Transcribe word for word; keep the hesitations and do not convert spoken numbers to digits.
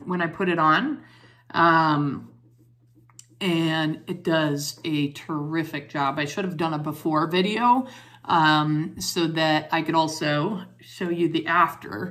when I put it on. Um, and it does a terrific job. I should have done a before video um, so that I could also show you the after.